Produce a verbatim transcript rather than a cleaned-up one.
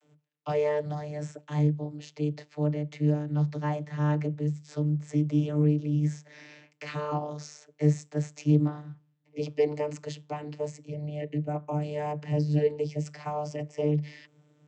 Euer neues Album steht vor der Tür, noch drei Tage bis zum C D-Release. Chaos ist das Thema. Ich bin ganz gespannt, was ihr mir über euer persönliches Chaos erzählt.